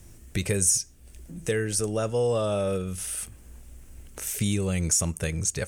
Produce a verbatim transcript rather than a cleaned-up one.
because there's a level of feeling something's different